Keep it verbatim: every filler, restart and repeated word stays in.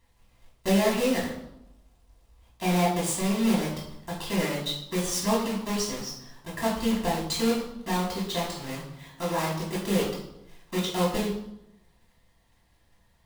They are here. And at the same minute, a carriage with smoking horses, accompanied by two mounted gentlemen, arrived at the gate, which opened